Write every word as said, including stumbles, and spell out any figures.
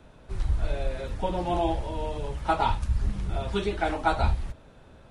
子どもの方、婦人科の方、